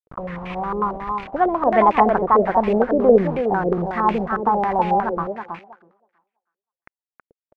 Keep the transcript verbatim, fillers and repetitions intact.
อ๋อก็เลยค่ะเป็นอาการปกติปกตินี่คือดื่มดื่มชาดื่มกาแฟอะไรนี้หรอคะ